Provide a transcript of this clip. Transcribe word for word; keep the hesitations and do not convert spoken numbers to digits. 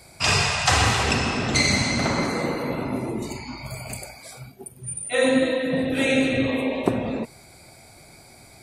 In three.